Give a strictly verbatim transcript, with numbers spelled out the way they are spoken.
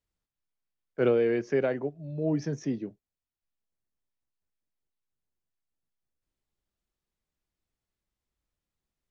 pero debe ser algo muy sencillo.